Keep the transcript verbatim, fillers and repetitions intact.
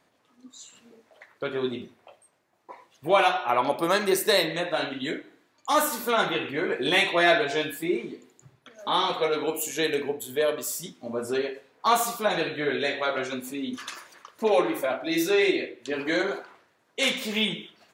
Toi, tu es au début. Voilà. Alors, on peut même décider à le mettre dans le milieu. En sifflant virgule, l'incroyable jeune fille, entre le groupe sujet et le groupe du verbe ici, on va dire en sifflant virgule, l'incroyable jeune fille, pour lui faire plaisir, virgule, écrit